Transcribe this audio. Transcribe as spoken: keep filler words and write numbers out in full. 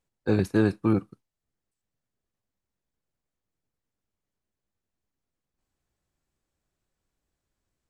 Evet, evet, buyur.